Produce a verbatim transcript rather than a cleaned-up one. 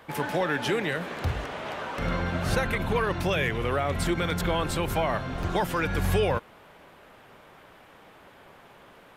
For Porter Junior Second quarter play with around two minutes gone so far. Horford at the four.